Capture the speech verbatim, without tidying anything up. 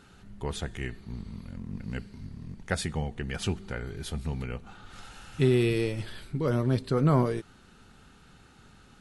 cosa que me, casi como que me asusta esos números. Eh, bueno, Ernesto, no...